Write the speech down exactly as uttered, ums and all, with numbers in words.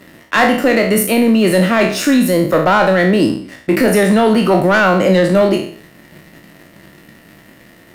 I declare that this enemy is in high treason for bothering me because there's no legal ground and there's no legal...